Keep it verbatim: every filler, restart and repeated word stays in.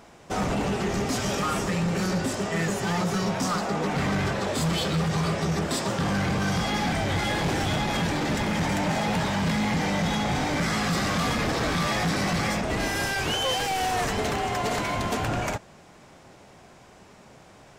My finger is also hot.